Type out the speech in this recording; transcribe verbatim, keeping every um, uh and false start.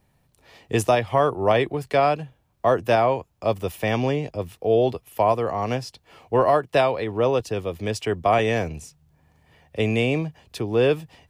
Is thy heart right with God? Art thou of the family of old Father Honest, or art thou a relative of Mister By-Ends? A name to live